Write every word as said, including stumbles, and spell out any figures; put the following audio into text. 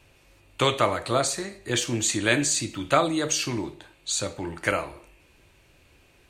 Tota la classe és un silenci total i absolut, sepulcral.